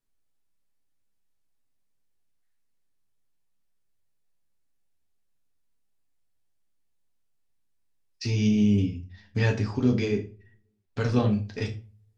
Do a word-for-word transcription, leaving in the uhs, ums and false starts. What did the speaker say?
Sí, mira, te juro que, perdón, es